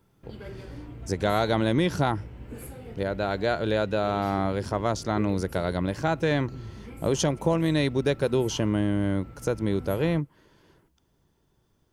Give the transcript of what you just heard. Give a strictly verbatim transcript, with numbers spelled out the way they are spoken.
זה קרה גם למיכה, ליד, ההג... ליד הרחבה שלנו זה קרה גם לחתם. היו שם כל מיני עיבודי כדור שהם קצת מיותרים.